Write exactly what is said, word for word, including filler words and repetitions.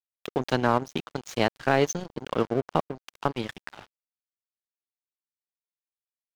unternahm sie Konzertreisen in Europa und Amerika.